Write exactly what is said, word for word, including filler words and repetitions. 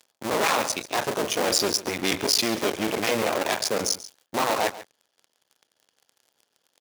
Morality, ethical choices, the, the pursuit of eudaimonia or excellence, moral